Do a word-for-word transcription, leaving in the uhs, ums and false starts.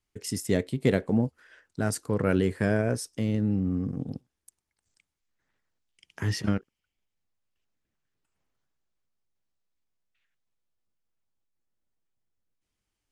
existía aquí, que era como las corralejas en... ay, se me-